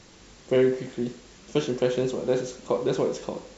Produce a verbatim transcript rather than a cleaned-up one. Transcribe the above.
very quickly first impressions what that's called that's what it's called